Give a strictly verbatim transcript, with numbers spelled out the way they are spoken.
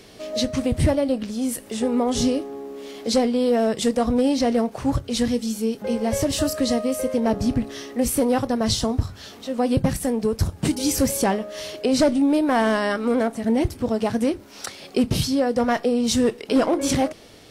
Je ne pouvais plus aller à l'église, je mangeais, j'allais, euh, je dormais, j'allais en cours et je révisais. Et la seule chose que j'avais, c'était ma Bible, le Seigneur dans ma chambre. Je voyais personne d'autre, plus de vie sociale. Et j'allumais ma, mon internet pour regarder. Et puis euh, dans ma, et je, et en direct,